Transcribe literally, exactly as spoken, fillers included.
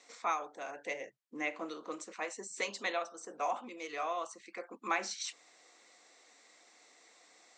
falta até, né? Quando, quando você faz, você se sente melhor, você dorme melhor, você fica mais